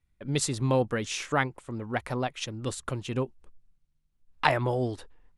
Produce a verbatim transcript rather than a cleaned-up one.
Missus Mowbray shrank from the recollection thus conjured up. "I am old,"